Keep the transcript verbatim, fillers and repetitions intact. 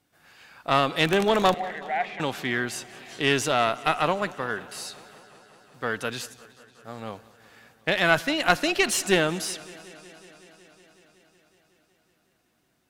Um, and then one of my more irrational fears is uh, I, I don't like birds. Birds, I just, I don't know. And, and I think I think it stems